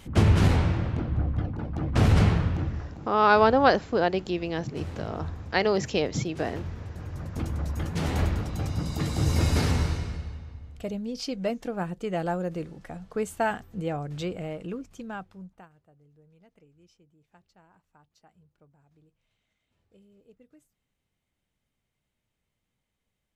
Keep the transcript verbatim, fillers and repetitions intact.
Oh, I wonder what food are they giving us later. I know it's K F C, but... Cari amici, ben trovati da Laura De Luca. Questa di oggi è l'ultima puntata del duemilatredici di Faccia a Faccia Improbabili. E, e per questo...